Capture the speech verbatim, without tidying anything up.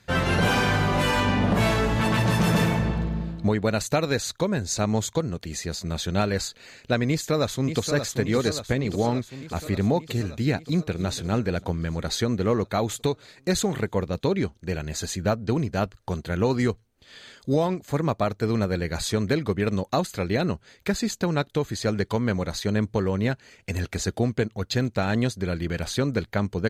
Muy buenas tardes. Comenzamos con noticias nacionales. La ministra de Asuntos Exteriores, Penny Wong, afirmó que el Día Internacional de la Conmemoración del Holocausto es un recordatorio de la necesidad de unidad contra el odio. Wong forma parte de una delegación del gobierno australiano que asiste a un acto oficial de conmemoración en Polonia en el que se cumplen ochenta años de la liberación del campo de